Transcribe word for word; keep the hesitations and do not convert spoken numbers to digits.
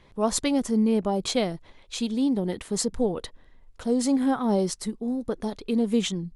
Grasping at a nearby chair, she leaned on it for support, closing her eyes to all but that inner vision.